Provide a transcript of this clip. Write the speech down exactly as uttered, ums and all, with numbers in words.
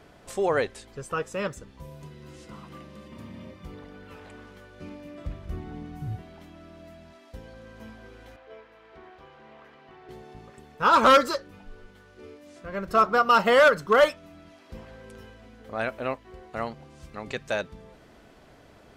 for it. Just like Samson. That hurts it. Not gonna talk about my hair. It's great. Well, I don't. I don't. I don't. I don't get that.